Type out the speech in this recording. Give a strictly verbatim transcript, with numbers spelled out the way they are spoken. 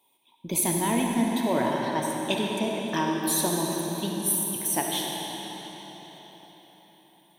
The Samaritan Torah has edited out some of these exceptions.